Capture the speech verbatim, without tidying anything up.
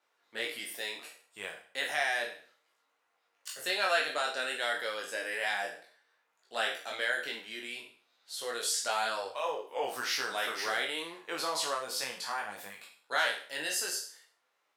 make you think. Yeah. It had... The thing I like about Donnie Darko is that it had, like, American Beauty sort of style. Oh, oh, for sure. Like, for sure. Writing. It was also around the same time, I think. Right. And this is...